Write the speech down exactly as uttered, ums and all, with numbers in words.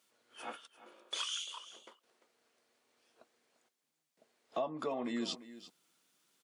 I'm going to use